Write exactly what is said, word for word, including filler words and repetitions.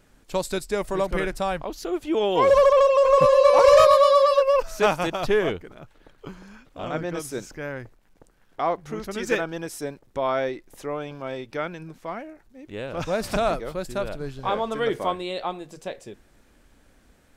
Charles stood still for a long period of time. Oh, so have you all. Sid did too. Oh I'm innocent. God, scary. I'll prove to you that I'm innocent by throwing my gun in the fire, maybe? Yeah. Where's Terps? Where's Terps division? I'm on the roof. The I'm the I'm the detective.